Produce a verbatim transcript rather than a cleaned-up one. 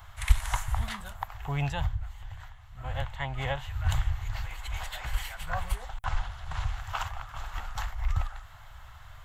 पुगिन्छ thank you यार